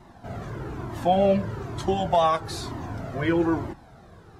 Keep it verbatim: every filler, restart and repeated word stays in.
foam toolbox wielder